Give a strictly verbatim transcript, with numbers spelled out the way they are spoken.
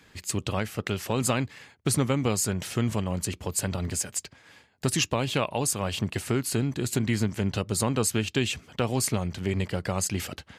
zu drei Viertel voll sein. Bis November sind fünfundneunzig Prozent angesetzt. Dass die Speicher ausreichend gefüllt sind, ist in diesem Winter besonders wichtig, da Russland weniger Gas liefert.